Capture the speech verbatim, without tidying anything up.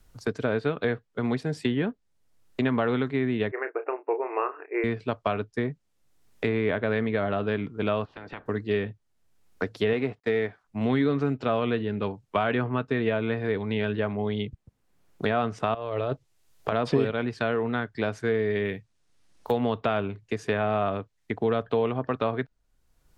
etcétera. Eso es, es muy sencillo. Sin embargo, lo que diría que me cuesta un poco más es la parte eh, académica, ¿verdad? De, de la docencia, porque requiere que estés muy concentrado leyendo varios materiales de un nivel ya muy, muy avanzado, ¿verdad? Para poder Sí, realizar una clase como tal, que sea, que cubra todos los apartados que